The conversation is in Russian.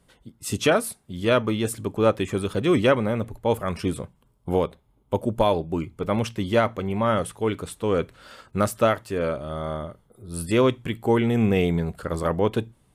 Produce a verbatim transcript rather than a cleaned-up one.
Сейчас я бы, если бы куда-то еще заходил, я бы, наверное, покупал франшизу. Вот. Покупал бы. Потому что я понимаю, сколько стоит на старте э, сделать прикольный нейминг, разработать